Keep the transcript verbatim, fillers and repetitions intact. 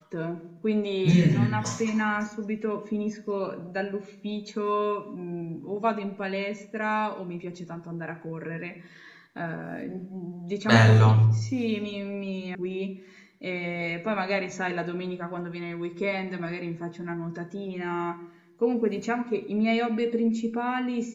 quindi Mm. non appena subito finisco dall'ufficio, mh, o vado in palestra o mi piace tanto andare a correre. Eh, diciamo così, Bello. sì, mi, mi qui. E poi magari sai la domenica quando viene il weekend, magari mi faccio una nuotatina. Comunque diciamo che i miei hobby principali